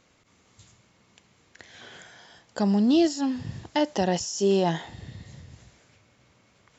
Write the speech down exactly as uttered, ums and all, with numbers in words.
коммунизм это россия